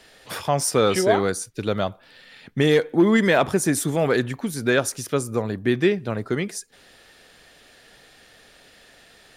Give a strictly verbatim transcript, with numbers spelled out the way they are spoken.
France, euh, c'est ouais, c'était de la merde. Mais oui, oui, mais après, c'est souvent... Et du coup, c'est d'ailleurs ce qui se passe dans les B D, dans les comics.